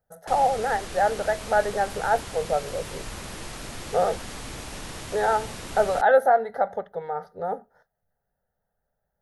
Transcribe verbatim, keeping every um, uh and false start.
Oh nein, wir haben direkt mal den ganzen Ast runtergerissen. Ne? Ja, also alles haben die kaputt gemacht, ne?